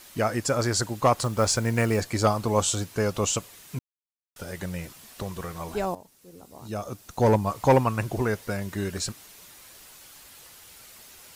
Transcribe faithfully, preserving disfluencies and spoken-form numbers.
Ja itse asiassa kun katson tässä, niin neljäs kisa on tulossa sitten jo tuossa, eikö niin, tunturin alle. Joo, kyllä vaan. Ja kolma, kolmannen kuljettajan kyydissä.